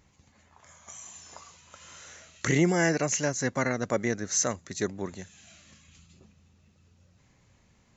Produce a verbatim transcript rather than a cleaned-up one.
прямая трансляция парада победы в санкт петербурге